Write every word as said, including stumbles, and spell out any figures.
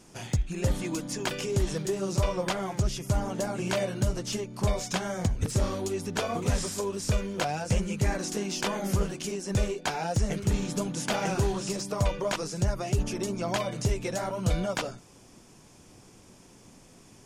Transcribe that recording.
He left you with two kids and bills all around. Plus you found out he had another chick cross town. It's always the dark night before the sunrise, and you gotta stay strong for the kids in their eyes. And please don't despise and go against all brothers, and have a hatred in your heart and take it out on another.